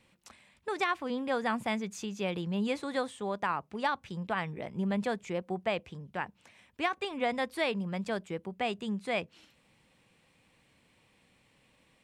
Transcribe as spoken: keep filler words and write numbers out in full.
路加福音六章三十七节里面，耶稣就说到，不要评断人，你们就绝不被评断；不要定人的罪，你们就绝不被定罪。